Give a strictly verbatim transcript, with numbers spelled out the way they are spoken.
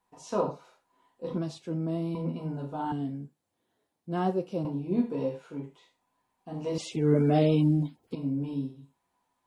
itself, it must remain in the vine. Neither can you bear fruit unless you remain in me.